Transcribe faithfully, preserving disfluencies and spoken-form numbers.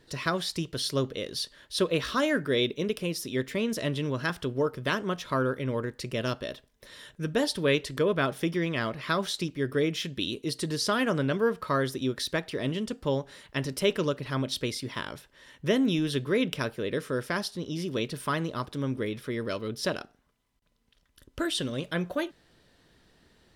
to how steep a slope is. So a higher grade indicates that your train's engine will have to work that much harder in order to get up it. The best way to go about figuring out how steep your grade should be is to decide on the number of cars that you expect your engine to pull and to take a look at how much space you have. Then use a grade calculator for a fast and easy way to find the optimum grade for your railroad setup. Personally, I'm quite